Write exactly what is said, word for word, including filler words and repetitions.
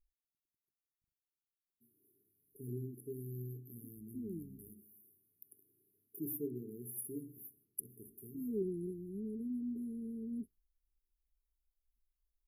Qualunque mm. chi sceglieresti e perché? Mm.